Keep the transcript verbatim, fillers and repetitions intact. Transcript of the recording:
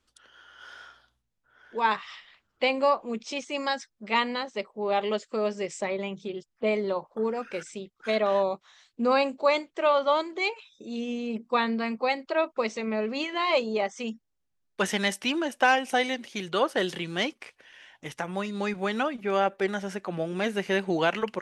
Guau, tengo muchísimas ganas de jugar los juegos de Silent Hill, te lo juro que sí, pero no encuentro dónde y cuando encuentro, pues se me olvida y así. Pues en Steam está el Silent Hill dos, el remake. Está muy, muy bueno. Yo apenas hace como un mes dejé de jugarlo